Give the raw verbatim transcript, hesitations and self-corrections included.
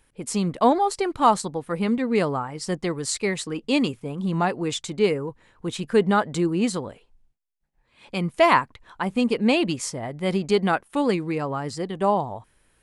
It seemed almost impossible for him to realize that there was scarcely anything he might wish to do which he could not do easily. In fact, I think it may be said that he did not fully realize it at all.